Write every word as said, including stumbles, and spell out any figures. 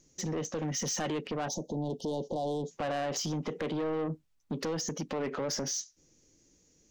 esto necesario que vas a tener que traer para el siguiente periodo y todo este tipo de cosas.